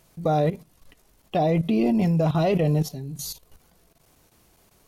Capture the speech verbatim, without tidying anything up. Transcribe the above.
by Titian in the High Renaissance.